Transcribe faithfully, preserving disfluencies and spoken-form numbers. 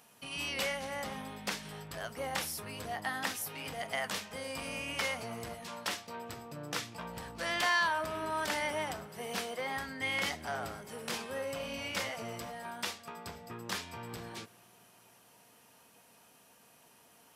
Yeah, love gets sweeter and sweeter every day. Yeah. Well, I wanna have it any other way. Yeah.